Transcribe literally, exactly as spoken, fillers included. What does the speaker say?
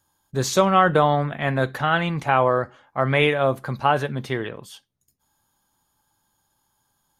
The sonar dome and the conning tower are made of composite materials.